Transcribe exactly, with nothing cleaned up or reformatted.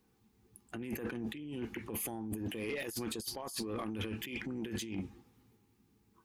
Anita continued to perform with Ray as much as possible under her treatment regime.